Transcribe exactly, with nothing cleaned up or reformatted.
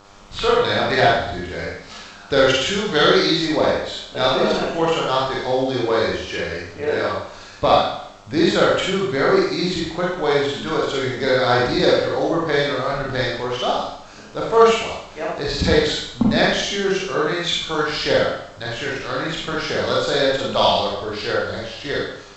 Certainly, I'd be happy to, Jay. There's two very easy ways. Now, these, of course, are not the only ways, Jay. Yeah. They are. But these are two very easy, quick ways to do it so you can get an idea if you're overpaying or underpaying for stuff. The first one yep. is takes next year's earnings per share. Next year's earnings per share. Let's say it's a dollar per share next year.